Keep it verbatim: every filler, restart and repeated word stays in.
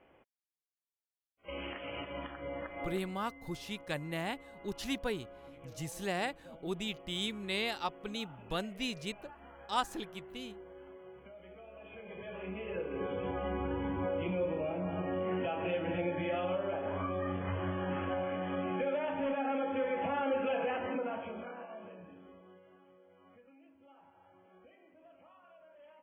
प्रेमा खुशी कन्नै उच्छली पेई जिसलै उ'दी टीम ने अपनी बनदी जित्त हासल कीती।